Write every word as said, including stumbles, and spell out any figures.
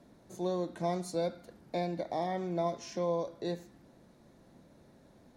Fluid concept, and I'm not sure if